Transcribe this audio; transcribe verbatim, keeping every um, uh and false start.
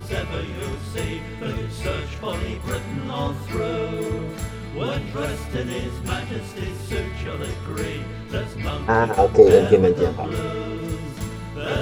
Ever you'll see, but you search bonny Britain all through. When dressed in his majesty's suit, you'll agree there's none. Ah, okay, thank you,